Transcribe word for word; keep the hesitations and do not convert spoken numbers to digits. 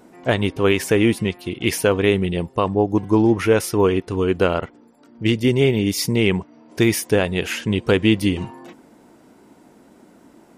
Они твои союзники и со временем помогут глубже освоить твой дар. В единении с ним ты станешь непобедим.